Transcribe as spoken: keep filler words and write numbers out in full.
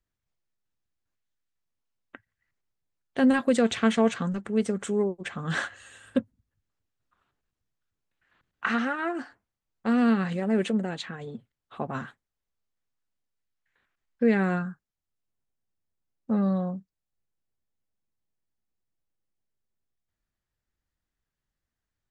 但它会叫叉烧肠，它不会叫猪肉肠啊。啊啊，原来有这么大差异，好吧？对啊，嗯，